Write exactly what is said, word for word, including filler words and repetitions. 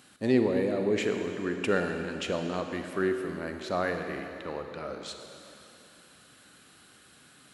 Anyway, I wish it would return and shall not be free from anxiety till it does.